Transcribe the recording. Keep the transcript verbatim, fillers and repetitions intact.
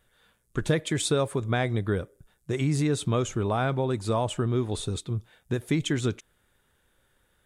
Protect yourself with MagnaGrip, the easiest, most reliable exhaust removal system that features a